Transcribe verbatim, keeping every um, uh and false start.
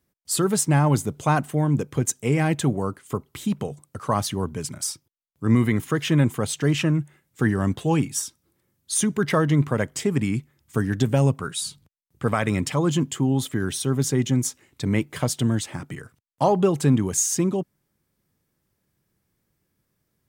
ServiceNow is the platform that puts A I to work for people across your business, removing friction and frustration for your employees, supercharging productivity for your developers, providing intelligent tools for your service agents to make customers happier, all built into a single